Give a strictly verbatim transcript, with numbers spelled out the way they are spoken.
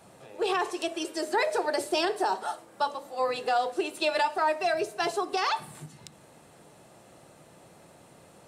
We have to get these desserts over to Santa. But before we go, please give it up for our very special guest.